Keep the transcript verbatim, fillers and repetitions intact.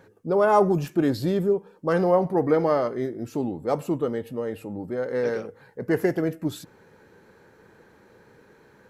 Não é algo desprezível, mas não é um problema insolúvel. Absolutamente não é insolúvel. É, é, é perfeitamente possível.